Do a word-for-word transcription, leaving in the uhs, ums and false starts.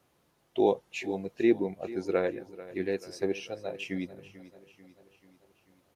То, чего мы требуем от Израиля, является совершенно очевидным.